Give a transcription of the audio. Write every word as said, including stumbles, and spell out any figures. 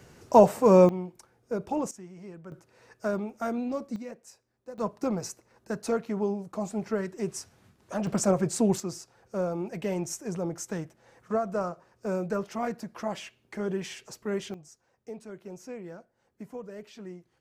of um, uh, policy here, but um, I'm not yet that optimist that Turkey will concentrate its one hundred percent of its sources um, against Islamic State. Rather, uh, they'll try to crush Kurdish aspirations in Turkey and Syria before they actually